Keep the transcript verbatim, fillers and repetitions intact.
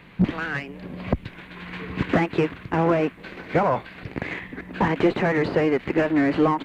Line. Thank you. I'll wait. Hello. I just heard her say that the governor has lost